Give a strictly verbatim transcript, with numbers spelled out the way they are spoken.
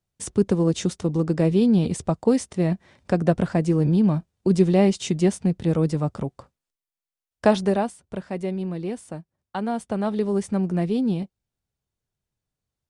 Испытывала чувство благоговения и спокойствия, когда проходила мимо, удивляясь чудесной природе вокруг. Каждый раз, проходя мимо леса, она останавливалась на мгновение